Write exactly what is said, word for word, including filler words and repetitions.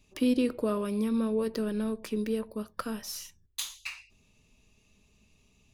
Pili, kwa wanyama wote wanaokimbia kwa kasi.